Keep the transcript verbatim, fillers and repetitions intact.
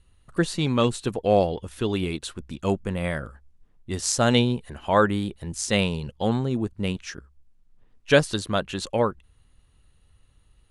Democracy most of all affiliates with the open air, is sunny and hearty and sane only with nature, just as much as art.